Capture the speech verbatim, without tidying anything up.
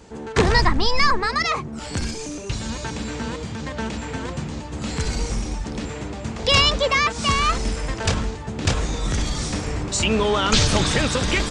ルムがみんなを守る。元気出して。信号は特戦即決。